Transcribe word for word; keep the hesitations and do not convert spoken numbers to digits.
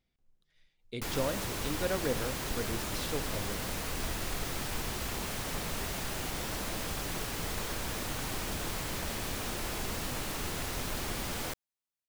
It joins the Ingota River to produce the Shilka River.